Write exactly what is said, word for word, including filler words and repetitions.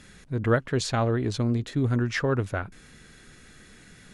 The director's salary is only two hundred short of that.